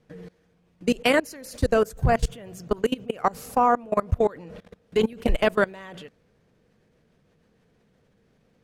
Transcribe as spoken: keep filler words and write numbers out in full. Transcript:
The answers to those questions, believe me, are far more important than you can ever imagine.